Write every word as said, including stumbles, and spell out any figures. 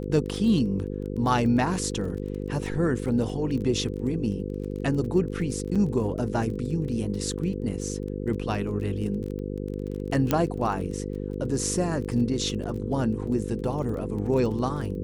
The king, my master, hath heard from the holy Bishop Remy and the good priest Ugo of thy beauty and discreetness, replied Aurelian, and likewise of the sad condition of one who is the daughter of a royal line.